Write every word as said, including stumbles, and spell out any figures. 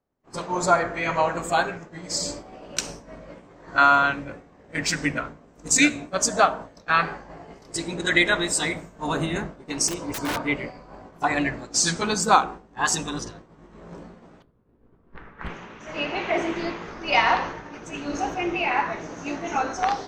Suppose I pay amount of five hundred rupees and it should be done. See, that's it done. And checking to the database side over here, you can see it's been updated. five hundred bucks. Simple as that. As simple as that. So, if you presently the app, it's a user-friendly app. You can also